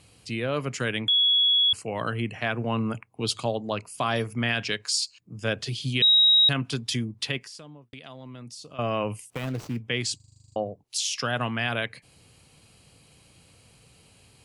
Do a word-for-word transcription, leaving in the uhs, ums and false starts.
idea of a trading before. He'd had one that was called like Five Magics that he attempted to take some of the elements of fantasy baseball Stratomatic